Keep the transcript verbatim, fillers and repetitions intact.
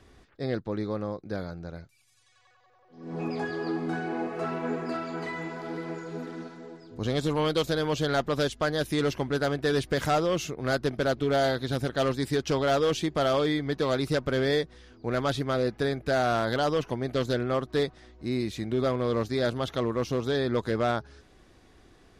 en el polígono de Agándara. Pues en estos momentos tenemos en la Plaza de España cielos completamente despejados, una temperatura que se acerca a los dieciocho grados, y para hoy Meteo Galicia prevé una máxima de treinta grados con vientos del norte y sin duda uno de los días más calurosos de lo que va